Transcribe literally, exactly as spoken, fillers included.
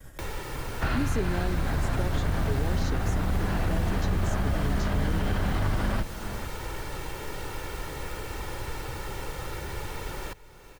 Using line construction of the warships offered advantages for the engineering.